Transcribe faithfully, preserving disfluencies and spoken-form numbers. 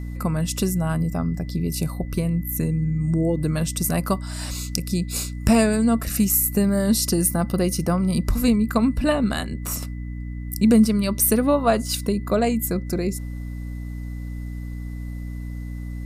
jako mężczyzna, a nie tam taki, wiecie, chłopięcy, młody mężczyzna, jako taki pełnokrwisty mężczyzna podejdzie do mnie i powie mi komplement. I będzie mnie obserwować w tej kolejce, o której